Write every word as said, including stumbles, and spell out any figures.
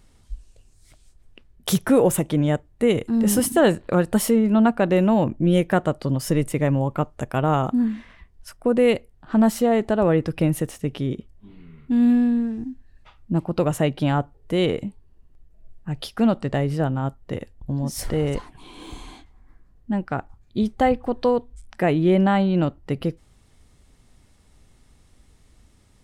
聞くを先にやって、うん、でそしたら私の中での見え方とのすれ違いも分かったから、うん、そこで話し合えたら割と建設的なことが最近あって、あ、聞くのって大事だなって思って、ね、なんか言いたいことが言えないのって結構